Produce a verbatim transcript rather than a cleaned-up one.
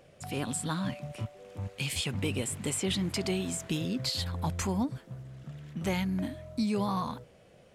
Feels like if your biggest decision today is beach or pool, then you are